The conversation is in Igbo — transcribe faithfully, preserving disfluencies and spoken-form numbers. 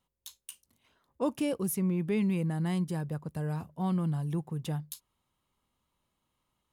Oke osimiri Benue na Niger bịakọtara ọnụ na Lokoja.